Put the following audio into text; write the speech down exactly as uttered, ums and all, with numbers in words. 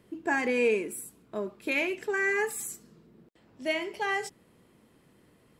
Pares. Okay, class? Then, class,